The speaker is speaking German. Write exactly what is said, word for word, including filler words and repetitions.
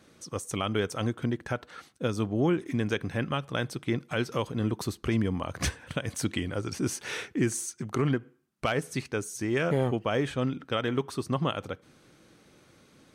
was Zalando jetzt angekündigt hat, äh, sowohl in den Second-Hand-Markt reinzugehen, als auch in den Luxus-Premium-Markt reinzugehen. Also das ist, ist im Grunde beißt sich das sehr, ja. Wobei schon gerade Luxus nochmal attraktiv